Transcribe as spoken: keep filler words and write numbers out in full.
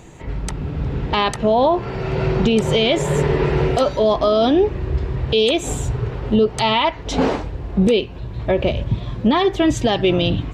apple. This is a orange is look at big. Okay, now translate with me.